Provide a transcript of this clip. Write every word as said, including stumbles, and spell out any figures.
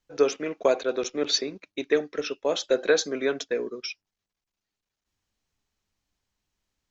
dos mil quatre-dos mil cinc i té un pressupost de tres milions d'euros.